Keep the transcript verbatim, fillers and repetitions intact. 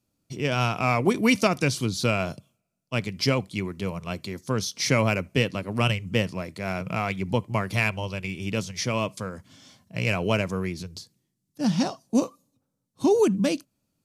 Yeah, uh, we we thought this was uh, like a joke you were doing. Like your first show had a bit, like a running bit, like uh, uh, you book Mark Hamill, then he, he doesn't show up for, you know, whatever reasons. The hell? Who, who would make